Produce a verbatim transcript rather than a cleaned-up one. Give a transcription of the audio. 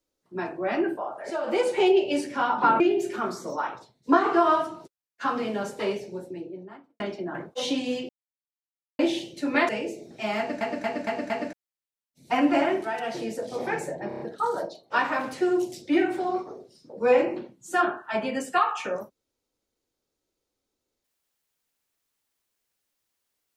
my grandfather. So this painting is called How Dreams Comes to Light. My dog comes in the States with me in nineteen ninety-nine. She finished two masters and and and and and and then right now she's a professor at the college. I have two beautiful grandsons. I did a sculpture.